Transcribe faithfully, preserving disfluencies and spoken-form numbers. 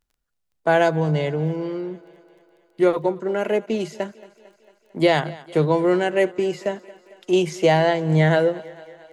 para poner un... Yo compré una repisa, ya, yo compré una repisa y se ha dañado